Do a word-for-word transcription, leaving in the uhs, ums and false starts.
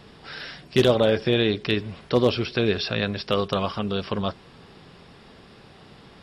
quiero agradecer que todos ustedes hayan estado trabajando de forma